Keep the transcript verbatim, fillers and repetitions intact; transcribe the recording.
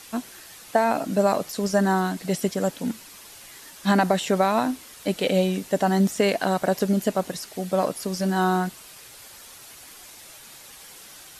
ta byla odsouzena k deseti letům. Hana Bašová, a ká a teta Nancy a pracovnice paprsku, byla odsouzena